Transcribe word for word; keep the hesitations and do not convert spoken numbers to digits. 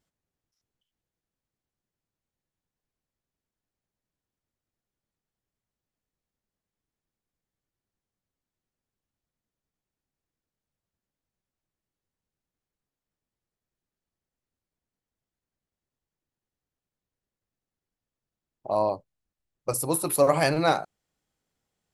اه بس بص بصراحه يعني انا